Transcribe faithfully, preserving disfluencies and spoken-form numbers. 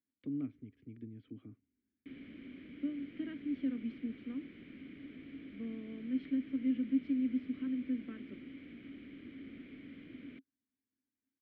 To nas nikt nigdy nie słucha. Bo teraz mi się robi smutno, bo myślę sobie, że bycie niewysłuchanym to jest bardzo